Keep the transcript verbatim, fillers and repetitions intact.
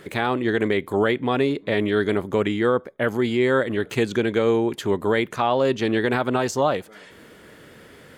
account, you're going to make great money, and you're going to go to Europe every year, and your kid's going to go to a great college, and you're going to have a nice life.